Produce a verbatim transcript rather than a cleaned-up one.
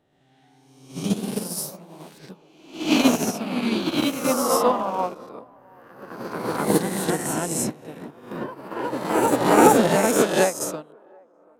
Isso, isso. Michael Jackson.